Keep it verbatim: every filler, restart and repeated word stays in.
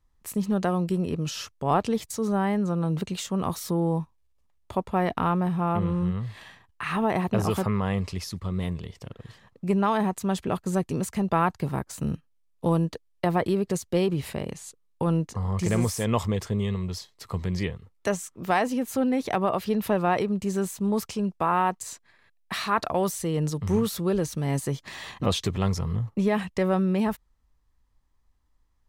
es nicht nur darum ging, eben sportlich zu sein, sondern wirklich schon auch so Popeye-Arme haben. Mhm. Aber er hat also auch vermeintlich super männlich dadurch. Genau, er hat zum Beispiel auch gesagt, ihm ist kein Bart gewachsen. Und er war ewig das Babyface. Und oh, okay, dann musste er noch mehr trainieren, um das zu kompensieren. Das weiß ich jetzt so nicht, aber auf jeden Fall war eben dieses Muskeln, Bart, hart aussehen, so mhm. Bruce Willis-mäßig. Das stirbt langsam, ne? Ja, der war mehr